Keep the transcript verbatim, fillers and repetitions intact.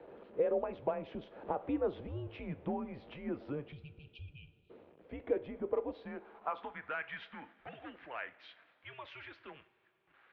eram mais baixos apenas vinte e dois dias antes da partida. Fica a dica para você, as novidades do Google Flights. E uma sugestão.